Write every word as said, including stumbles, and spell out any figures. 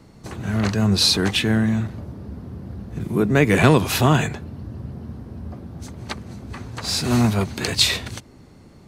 Narrow down the search area. It would make a hell of a find. Son of a bitch.